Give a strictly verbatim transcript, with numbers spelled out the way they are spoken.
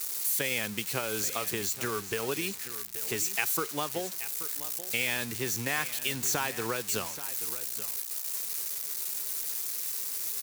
fan because of his durability, his effort level, and his knack inside the red zone.